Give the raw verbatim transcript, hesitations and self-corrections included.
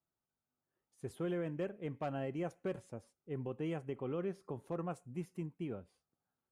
Se suele vender en panaderías persas en botellas de colores con formas distintivas.